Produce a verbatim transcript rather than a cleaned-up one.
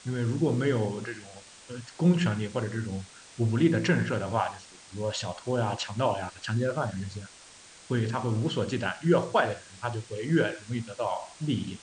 因为如果没有这种呃公权力或者这种武力的震慑的话，就是比如说小偷呀、强盗呀、强奸犯呀这些，会他会无所忌惮，越坏的人他就会越容易得到利益。